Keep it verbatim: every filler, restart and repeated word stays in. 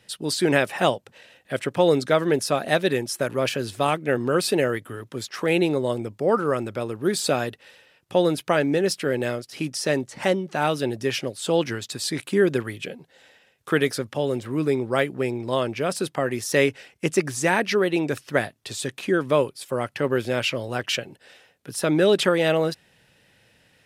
will soon have help after Poland's government saw evidence that Russia's Wagner mercenary group was training along the border on the Belarus side. Poland's prime minister announced he'd send ten thousand additional soldiers to secure the region. Critics of Poland's ruling right-wing Law and Justice Party say it's exaggerating the threat to secure votes for October's national election. But some military analysts